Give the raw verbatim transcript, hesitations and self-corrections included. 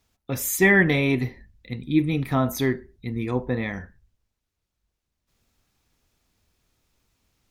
A serenade, an evening concert in the open air.